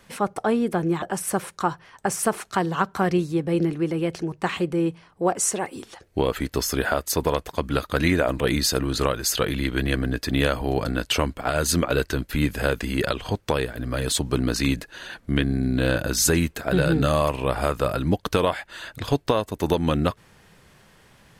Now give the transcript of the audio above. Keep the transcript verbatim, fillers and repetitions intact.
أيضا الصفقة الصفقة العقارية بين الولايات المتحدة وإسرائيل. وفي تصريحات صدرت قبل قليل عن رئيس الوزراء الإسرائيلي بنيامين نتنياهو أن ترامب عازم على تنفيذ هذه الخطة، يعني ما يصب المزيد من الزيت على م- نار هذا المقترح. الخطة تتضمن نقل